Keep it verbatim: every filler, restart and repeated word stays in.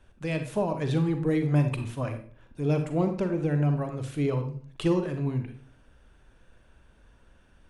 They had fought as only brave men can fight. They left one-third of their number on the field, killed and wounded.